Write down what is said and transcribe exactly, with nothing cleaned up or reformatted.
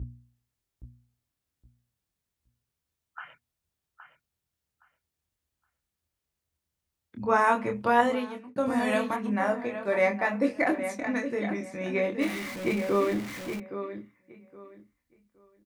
Guau, qué padre. Yo nunca me hubiera imaginado que Corea cante canciones de Luis Miguel. Qué cool.